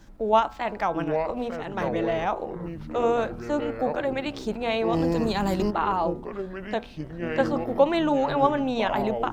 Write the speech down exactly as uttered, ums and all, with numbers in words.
กูว่าแฟนเก่ามันก็มีแฟนใหม่ไปแล้วเออซึ่งกูก็เลยไม่ได้คิดไงว่ามันจะมีอะไรหรือเปล่าแต่แต่คือกูก็ไม่รู้ไงว่ามันมีอะไรหรือเปล่า